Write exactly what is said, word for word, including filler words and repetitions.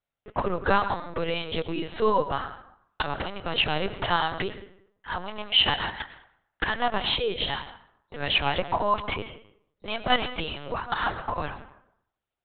kuruga omu burengye bw'eizooba abamwe nibajwara ebitambi hamwe n'emishanana kandi abashaija nibajwara ekooti n'empare ndaingwa aha mikoro.